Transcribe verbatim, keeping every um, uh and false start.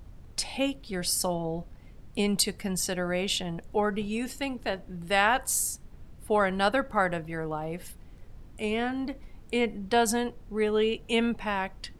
take your soul into consideration? Or do you think that that's for another part of your life and it doesn't really impact